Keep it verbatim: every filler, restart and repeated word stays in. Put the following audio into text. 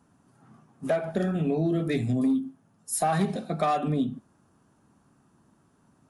doctor ਨੂਰ ਵਿਹੂਣੀ ਸਾਹਿਤ ਅਕਾਦਮੀ